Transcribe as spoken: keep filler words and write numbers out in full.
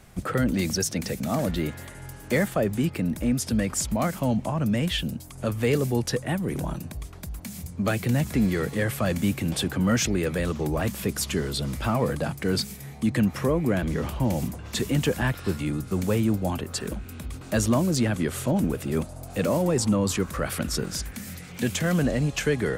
Currently existing technology, AirFi Beacon aims to make smart home automation available to everyone. By connecting your AirFi Beacon to commercially available light fixtures and power adapters, you can program your home to interact with you the way you want it to. As long as you have your phone with you, it always knows your preferences. Determine any trigger